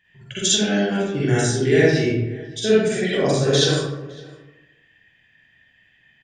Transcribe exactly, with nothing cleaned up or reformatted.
تو چرا اینقدر بی‌مسئولیتی؟ چرا به فکر آسایش